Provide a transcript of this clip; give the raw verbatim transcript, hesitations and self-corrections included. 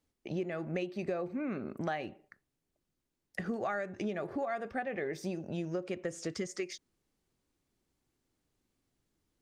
you know, make you go, hmm, like, who are, you know, who are the predators? You, you look at the statistics